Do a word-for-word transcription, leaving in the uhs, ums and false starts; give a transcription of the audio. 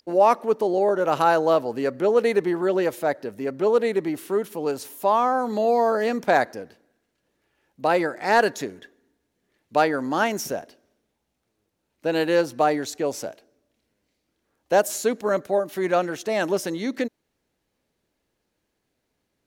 walk with the Lord at a high level, the ability to be really effective, the ability to be fruitful is far more impacted by your attitude, by your mindset, than it is by your skill set. That's super important for you to understand. Listen, you can